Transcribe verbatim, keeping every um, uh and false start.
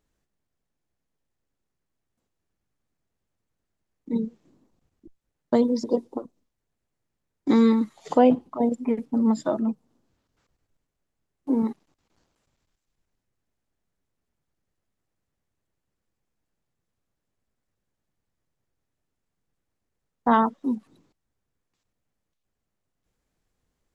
مم. كويس جدا. امم كويس كويس جدا ما شاء الله. مم. صعب.